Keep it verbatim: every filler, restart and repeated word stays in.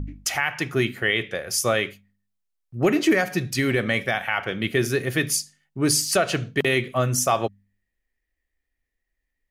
tactically create this? Like, what did you have to do to make that happen? Because if it's it was such a big unsolvable